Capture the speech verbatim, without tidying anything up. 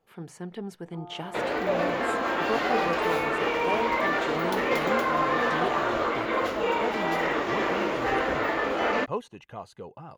from symptoms within just two minutes. Book your virtual visit today at join. Postage costs go up.